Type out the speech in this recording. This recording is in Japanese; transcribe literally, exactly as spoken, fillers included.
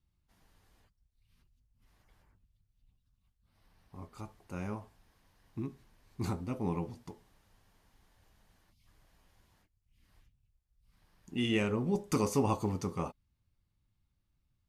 分かったよ。んなんだこのロボット。いや、ロボットがそば運ぶとか。